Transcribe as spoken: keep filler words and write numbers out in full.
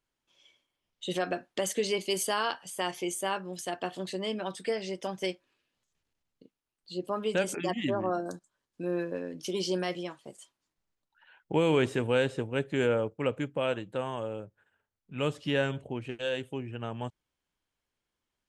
Je vais faire, bah, parce que j'ai fait ça, ça a fait ça, bon, ça n'a pas fonctionné, mais en tout cas, j'ai tenté. J'ai pas envie de Ça, laisser la peur oui, euh, me diriger ma vie, en fait. ouais, ouais, c'est vrai, c'est vrai que euh, pour la plupart des temps, euh, lorsqu'il y a un projet, il faut généralement